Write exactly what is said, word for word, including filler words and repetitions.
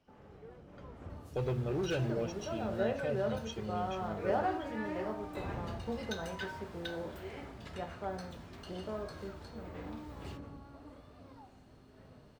Podobno róże miłości najchętniej przyjmują się. 외할아버지는 내가 볼 때 고기도 많이 드시고 약간 뭔가 그렇지 않나?